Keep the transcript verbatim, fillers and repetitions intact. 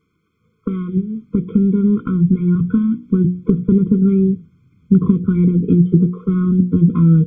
Then, the kingdom of Majorca was definitively incorporated into the crown of Aragon.